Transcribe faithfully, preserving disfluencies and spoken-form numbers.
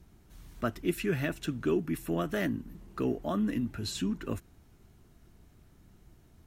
But if you have to go before then, go on in pursuit of